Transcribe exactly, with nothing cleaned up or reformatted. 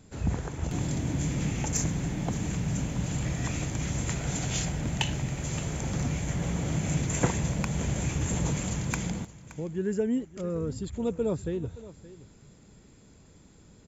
Bon bien les amis, euh, c'est ce qu'on appelle un fail.